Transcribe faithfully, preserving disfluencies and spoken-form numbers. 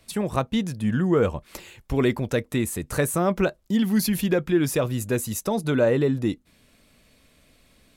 rapide du loueur. Pour les contacter, c'est très simple, il vous suffit d'appeler le service d'assistance de la L L D.